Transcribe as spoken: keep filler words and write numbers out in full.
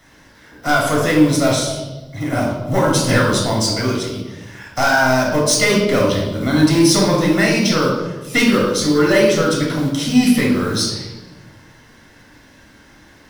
uh, for things that, you know, weren't their responsibility, uh, but scapegoating them. And indeed, some of the major figures who were later to become key figures